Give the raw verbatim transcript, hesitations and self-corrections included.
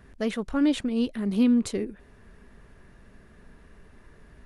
They shall punish me and him too.